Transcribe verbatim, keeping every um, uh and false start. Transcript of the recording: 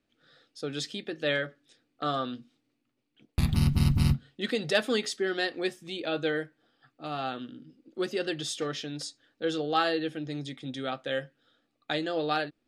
So just keep it there. Um, you can definitely experiment with the other um, with the other distortions. There's a lot of different things you can do out there. I know a lot of